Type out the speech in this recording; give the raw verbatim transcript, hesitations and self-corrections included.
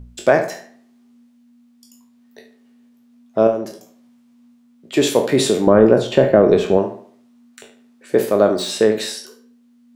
respect. And just for peace of mind, let's check out this one. fifth, eleventh, sixth.